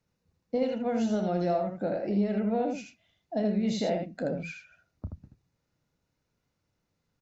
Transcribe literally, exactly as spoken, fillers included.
Herbes de Mallorca i herbes eivissenques.